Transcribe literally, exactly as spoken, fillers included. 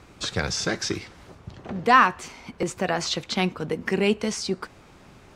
It's kind of sexy. That is Taras Shevchenko, the greatest you could...